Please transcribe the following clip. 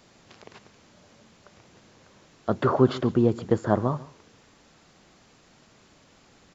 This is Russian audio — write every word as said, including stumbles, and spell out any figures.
А ты хочешь, чтобы я тебя сорвал?